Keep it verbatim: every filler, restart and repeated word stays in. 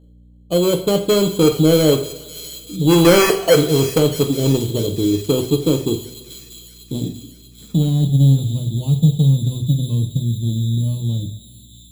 And it's not them, so it's more like, you know in, in a sense what the ending is going to be. So it's just like this square idea of like watching someone go through the motions where you know like